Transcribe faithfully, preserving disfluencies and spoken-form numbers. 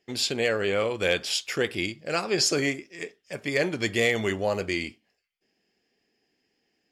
scenario that's tricky. And obviously, at the end of the game, we want to be